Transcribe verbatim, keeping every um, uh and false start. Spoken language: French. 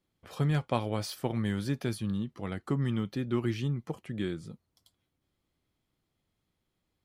C'est la première paroisse formée aux États-Unis pour la communauté d'origine portugaise.